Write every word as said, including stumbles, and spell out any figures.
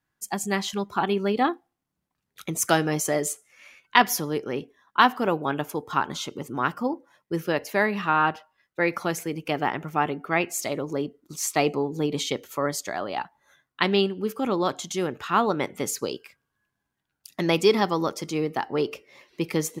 as National Party leader? And ScoMo says, absolutely. I've got a wonderful partnership with Michael. We've worked very hard, very closely together and provided great stable leadership for Australia. I mean, we've got a lot to do in Parliament this week. And they did have a lot to do that week because